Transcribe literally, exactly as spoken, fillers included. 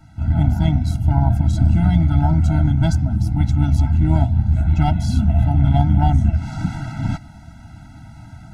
in things for, for securing the long-term investments, which will secure jobs from the long run.